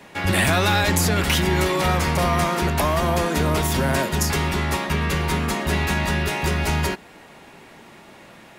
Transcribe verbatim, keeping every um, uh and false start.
And hell, I took you up on all your threats.